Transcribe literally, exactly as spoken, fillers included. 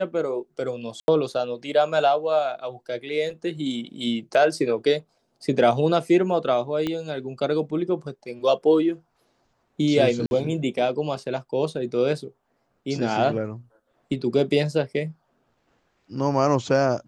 pero, pero uno solo, o sea, no tirarme al agua a buscar clientes y, y tal, sino que si trabajo en una firma o trabajo ahí en algún cargo público, pues tengo apoyo y sí, ahí sí, me pueden sí. indicar cómo hacer las cosas y todo eso. Y sí, nada. Sí, claro. ¿Y tú qué piensas, qué? No, mano, o sea,